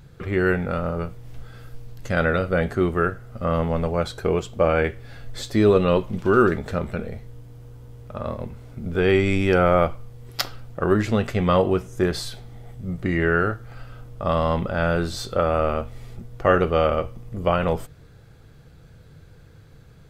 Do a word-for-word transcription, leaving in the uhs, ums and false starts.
Here in uh, Canada, Vancouver, um, on the west coast, by Steel and Oak Brewing Company. Um, they uh, originally came out with this beer um, as uh, part of a vinyl